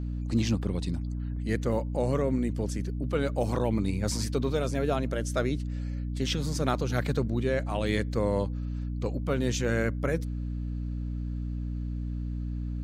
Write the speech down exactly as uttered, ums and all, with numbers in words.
knižnú prvotinu? Je to ohromný pocit, úplne ohromný. Ja som si to doteraz nevedel ani predstaviť. Tešil som sa na to, že aké to bude, ale je to, to úplne, že pred